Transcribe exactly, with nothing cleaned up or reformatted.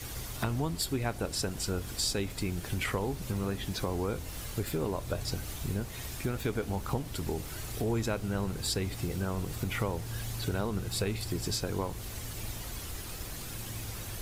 And once we have that sense of safety and control in relation to our work, we feel a lot better. You know, if you want to feel a bit more comfortable, always add an element of safety and an element of control. So an element of safety is to say, well,